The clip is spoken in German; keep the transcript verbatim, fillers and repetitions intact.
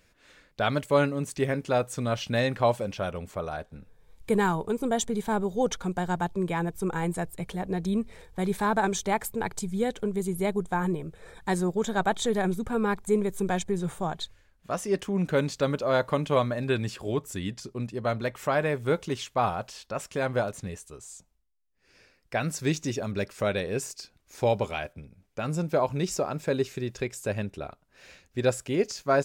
Damit wollen uns die Händler zu einer schnellen Kaufentscheidung verleiten. Genau, und zum Beispiel die Farbe Rot kommt bei Rabatten gerne zum Einsatz, erklärt Nadine, weil die Farbe am stärksten aktiviert und wir sie sehr gut wahrnehmen. Also rote Rabattschilder im Supermarkt sehen wir zum Beispiel sofort. Was ihr tun könnt, damit euer Konto am Ende nicht rot sieht und ihr beim Black Friday wirklich spart, das klären wir als nächstes. Ganz wichtig am Black Friday ist, vorbereiten. Dann sind wir auch nicht so anfällig für die Tricks der Händler. Wie das geht, weiß